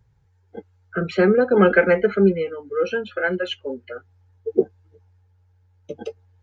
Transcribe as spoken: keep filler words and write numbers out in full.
Em sembla que amb el carnet de família nombrosa ens faran descompte.